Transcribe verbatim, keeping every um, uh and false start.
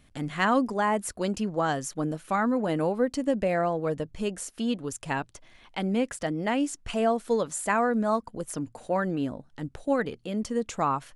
And how glad Squinty was when the farmer went over to the barrel where the pig's feed was kept and mixed a nice pail full of sour milk with some cornmeal and poured it into the trough